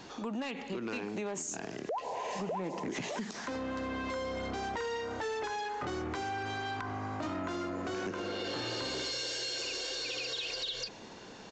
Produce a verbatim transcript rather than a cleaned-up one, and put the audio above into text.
Good night. एक दिवस good night.